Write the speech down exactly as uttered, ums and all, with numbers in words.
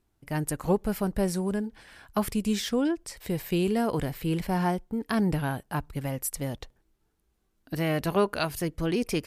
Eine ganze Gruppe von Personen, auf die die Schuld für Fehler oder Fehlverhalten anderer abgewälzt wird. Der Druck auf die Politik